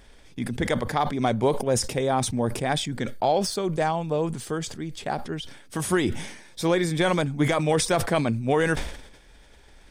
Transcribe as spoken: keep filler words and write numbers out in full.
You can pick up a copy of my book, Less Chaos, More Cash. You can also download the first three chapters for free. So, ladies and gentlemen, we got more stuff coming, more interviews.